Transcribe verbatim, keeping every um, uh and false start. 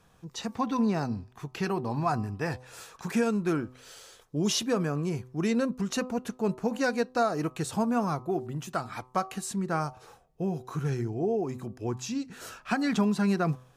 체포동의안 국회로 넘어왔는데 국회의원들 오십여 명이 우리는 불체포 특권 포기하겠다 이렇게 서명하고 민주당 압박했습니다. 오, 그래요? 이거 뭐지? 한일 정상회담